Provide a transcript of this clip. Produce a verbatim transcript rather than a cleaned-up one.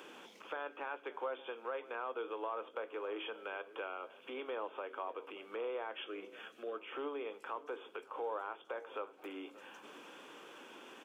Fantastic question. Right now, there's a lot of speculation that uh, female psychopathy may actually more truly encompass the core aspects of the